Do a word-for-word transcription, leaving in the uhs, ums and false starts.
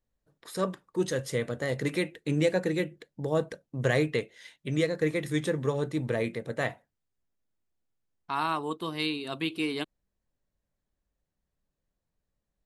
सब कुछ अच्छे है, पता है, क्रिकेट, इंडिया का क्रिकेट बहुत ब्राइट है। इंडिया का क्रिकेट फ्यूचर बहुत ही ब्राइट है, पता है। हाँ वो तो है ही। अभी के